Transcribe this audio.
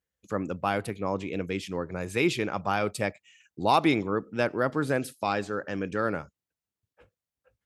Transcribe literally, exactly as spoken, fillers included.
from the Biotechnology Innovation Organization, a biotech lobbying group that represents Pfizer and Moderna.